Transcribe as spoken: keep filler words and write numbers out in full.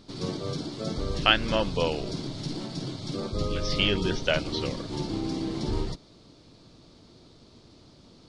Find Mumbo. Let's heal this dinosaur.